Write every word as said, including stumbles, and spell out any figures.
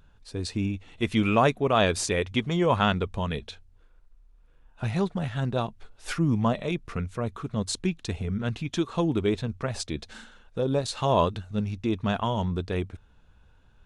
says he, if you like what I have said, give me your hand upon it. I held my hand up through my apron, for I could not speak to him, and he took hold of it and pressed it, though less hard than he did my arm the day before.